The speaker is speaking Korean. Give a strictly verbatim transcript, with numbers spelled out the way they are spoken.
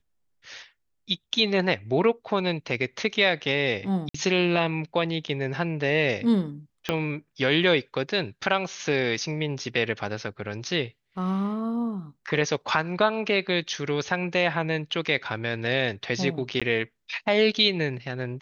있기는 해. 모로코는 되게 특이하게 어, 이슬람권이기는 한데 응. 좀 열려 있거든. 프랑스 식민 지배를 받아서 그런지. 아, 그래서 관광객을 주로 상대하는 쪽에 가면은 어, 돼지고기를 팔기는 하는데